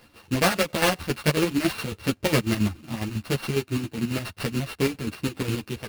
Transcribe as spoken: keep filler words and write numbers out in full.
Milá dotaz, který dnes odpolednem a více světlí podíle přednosti techniky